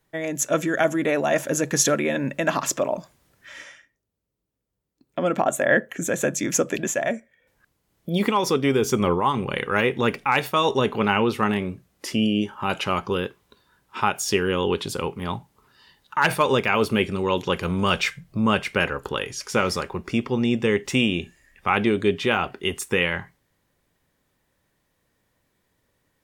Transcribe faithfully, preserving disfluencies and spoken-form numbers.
experience of your everyday life as a custodian in a hospital. I'm going to pause there because I sense you have something to say. You can also do this in the wrong way, right? Like, I felt like when I was running tea, hot chocolate, hot cereal, which is oatmeal, I felt like I was making the world like a much, much better place. Because I was like, when people need their tea, if I do a good job, it's there.